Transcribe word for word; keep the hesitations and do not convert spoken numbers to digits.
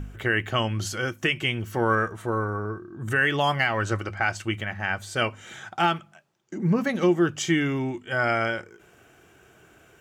Carrie Combs uh, thinking for for very long hours over the past week and a half. So um, moving over to uh,